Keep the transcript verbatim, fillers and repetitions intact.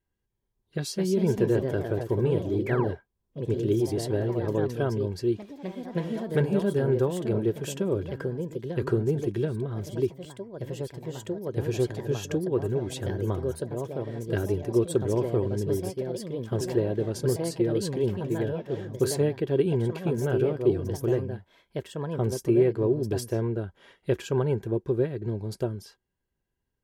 Jag säger inte detta för att få medlidande. Mitt liv i Sverige har varit framgångsrikt. Men hela den dagen blev förstörd. Jag kunde inte glömma hans blick. Jag försökte förstå, jag försökte förstå den okände mannen. Det hade inte gått så bra för honom i livet. Hans kläder var smutsiga och skrynkliga. Och säkert hade ingen kvinna rört vid honom på länge. Hans steg var obestämda eftersom han inte var på väg någonstans.